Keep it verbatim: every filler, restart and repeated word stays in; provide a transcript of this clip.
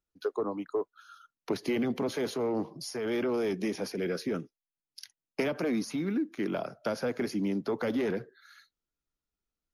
económico, pues tiene un proceso severo de desaceleración. Era previsible que la tasa de crecimiento cayera,